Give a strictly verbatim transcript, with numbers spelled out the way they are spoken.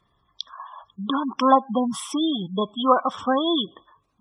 Don't let them see that you are afraid.